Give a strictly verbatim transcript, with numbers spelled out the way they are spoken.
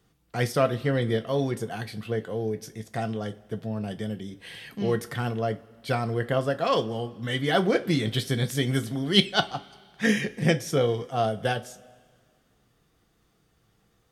I started hearing that, oh, it's an action flick. Oh, it's it's kind of like The Bourne Identity, mm. or it's kind of like John Wick. I was like, oh, well, maybe I would be interested in seeing this movie. And so uh, that's